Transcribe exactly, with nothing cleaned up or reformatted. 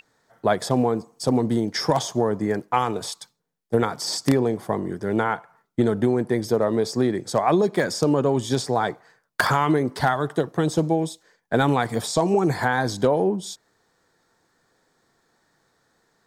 like someone someone being trustworthy and honest. They're not stealing from you. They're not, you know, doing things that are misleading. So I look at some of those just like common character principles, and I'm like, if someone has those,